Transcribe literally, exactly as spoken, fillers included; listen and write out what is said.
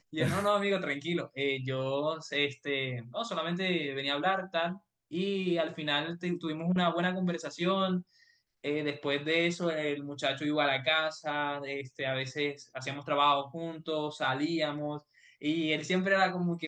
Y yo, no, no, amigo, tranquilo. Eh, yo, este, no, solamente venía a hablar, tal. Y al final te- tuvimos una buena conversación. Eh, después de eso, el muchacho iba a la casa, este, a veces hacíamos trabajo juntos, salíamos. Y él siempre era como que